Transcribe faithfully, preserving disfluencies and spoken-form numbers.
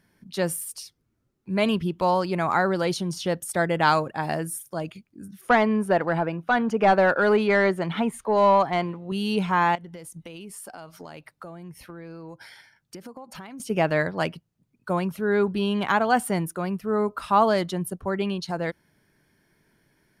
just many people, you know, our relationship started out as like friends that were having fun together early years in high school. And we had this base of like going through difficult times together, like going through being adolescents, going through college and supporting each other.